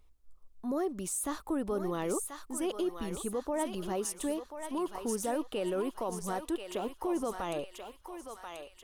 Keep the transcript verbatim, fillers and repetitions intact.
মই বিশ্বাস কৰিব নোৱাৰো যে এই পিন্ধিব পৰা ডিভাইচটোৱে মোৰ খোজ আৰু কেলৰি কম হোৱাটো ট্ৰেক কৰিব পাৰে।